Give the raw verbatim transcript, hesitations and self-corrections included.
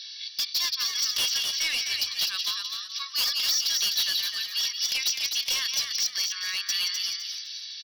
In general, this gave me very little trouble, for we understood each other when we had scarcely began to explain our idea.